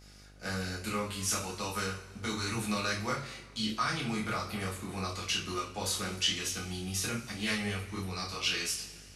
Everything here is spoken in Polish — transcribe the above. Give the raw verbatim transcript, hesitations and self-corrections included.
e, drogi zawodowe były równoległe i ani mój brat nie miał wpływu na to, czy byłem posłem, czy jestem ministrem, ani ja nie miałem wpływu na to, że jest